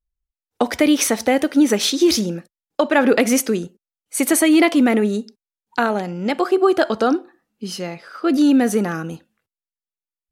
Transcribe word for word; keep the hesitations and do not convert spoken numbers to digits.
o kterých se v této knize šířím, opravdu existují. Sice se jinak jmenují, ale nepochybujte o tom, že chodí mezi námi.